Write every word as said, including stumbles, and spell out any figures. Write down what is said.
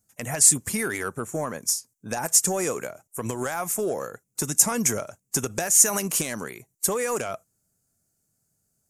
and has superior performance. That's Toyota. From the RAV four to the Tundra to the best-selling Camry, Toyota